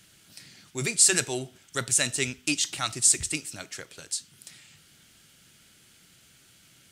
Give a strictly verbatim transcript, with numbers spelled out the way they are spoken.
with each syllable representing each counted sixteenth note triplet.